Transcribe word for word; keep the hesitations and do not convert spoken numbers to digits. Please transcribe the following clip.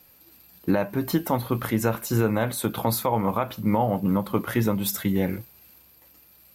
La petite entreprise artisanale se transforme rapidement en une entreprise industrielle.